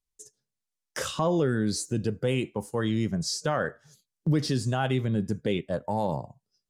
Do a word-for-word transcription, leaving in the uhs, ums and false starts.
colors the debate before you even start, which is not even a debate at all.